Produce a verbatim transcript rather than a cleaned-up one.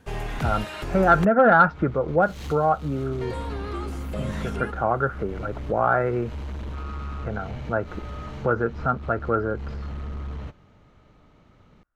Um, hey, I've never asked you, but what brought you into photography? Like, why, you know, like, was it some, like, was it,